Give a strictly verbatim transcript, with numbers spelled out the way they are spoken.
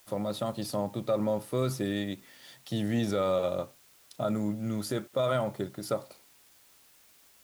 informations qui sont totalement fausses et qui visent à, à nous, nous séparer en quelque sorte.